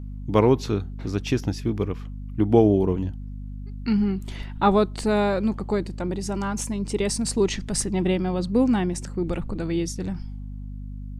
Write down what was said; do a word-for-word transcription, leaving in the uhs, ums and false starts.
бороться за честность выборов любого уровня. Угу. А вот, ну, какой-то там резонансный, интересный случай в последнее время у вас был на местных выборах, куда вы ездили?